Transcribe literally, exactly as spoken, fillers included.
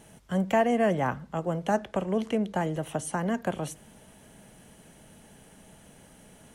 Encara era allà, aguantat per l'últim tall de façana que restava.